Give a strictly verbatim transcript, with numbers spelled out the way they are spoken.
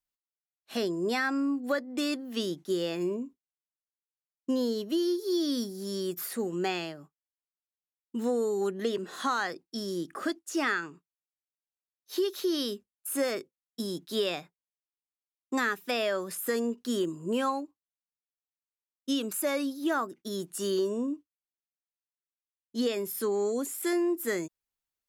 hình nhâm vật đi vì kiến. Nhi vi y y chủ mèo. Vụ liềm họ y khuất chẳng. Khi khi giật y kia. Ngà phèo sân kiểm nhô. Yểm sân yọc y chính. Yển xú sân dần